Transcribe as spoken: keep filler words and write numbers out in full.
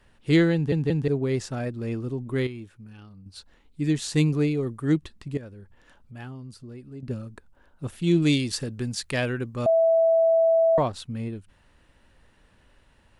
Here and then the wayside lay little grave mounds, either singly or grouped together, mounds lately dug. A few leaves had been scattered above a cross made of